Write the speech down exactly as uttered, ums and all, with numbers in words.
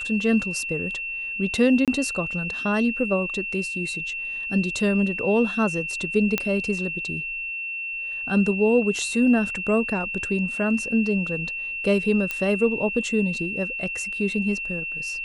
and gentle spirit, returned into Scotland highly provoked at this usage, and determined at all hazards to vindicate his liberty. And the war which soon after broke out between France and England gave him a favourable opportunity of executing his purpose.